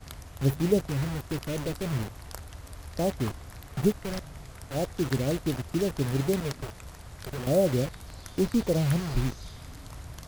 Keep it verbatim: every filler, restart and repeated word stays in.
وسیلہ سے ہم اس کے ساتھ دفن ہوئے، تاکہ جس طرح آپ کے جلال کے وسیلہ سے مردے میں سے جلایا گیا، اسی طرح ہم بھی